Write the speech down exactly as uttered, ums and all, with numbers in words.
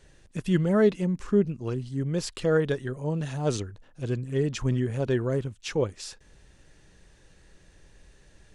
If you married imprudently, you miscarried at your own hazard at an age when you had a right of choice.